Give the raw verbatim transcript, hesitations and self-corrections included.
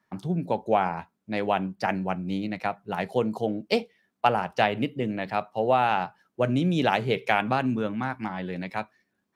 ามทุ่มกว่าๆในวันจันทร์วันนี้นะครับหลายคนคงเอ๊ะประหลาดใจนิดนึงนะครับเพราะว่าวันนี้มีหลายเหตุการณ์บ้านเมืองมากมายเลยนะครับ